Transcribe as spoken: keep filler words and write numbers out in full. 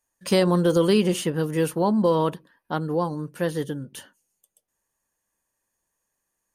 came under the leadership of just one board and one president.